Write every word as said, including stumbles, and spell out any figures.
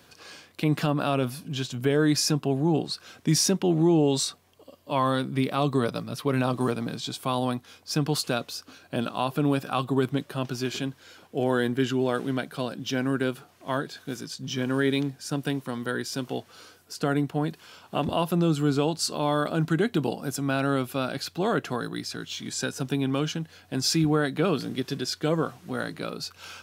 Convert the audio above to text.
can come out of just very simple rules. These simple rules are the algorithm. That's what an algorithm is, just following simple steps. And often with algorithmic composition, or in visual art, we might call it generative art, because it's generating something from very simple starting point. Um, often those results are unpredictable. It's a matter of uh, exploratory research. You set something in motion and see where it goes and get to discover where it goes.